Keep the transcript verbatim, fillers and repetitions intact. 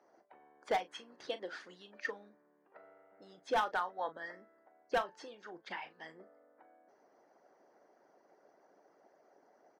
在今天的福音中，你教导我们要进入窄门。